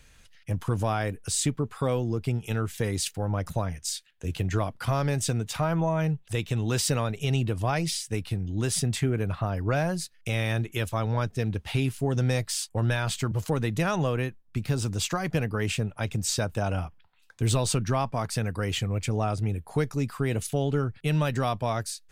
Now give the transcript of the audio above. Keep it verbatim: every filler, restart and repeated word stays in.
and provide a super pro looking interface for my clients. They can drop comments in the timeline. They can listen on any device. They can listen to it in high res. And if I want them to pay for the mix or master before they download it, because of the Stripe integration, I can set that up. There's also Dropbox integration, which allows me to quickly create a folder in my Dropbox